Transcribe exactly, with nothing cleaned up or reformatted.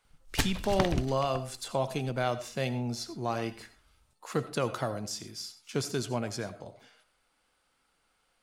People love talking about things like cryptocurrencies, just as one example.